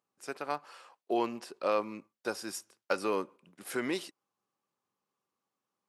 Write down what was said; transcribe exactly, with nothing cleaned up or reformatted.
et cetera. Und ähm, das ist, also für mich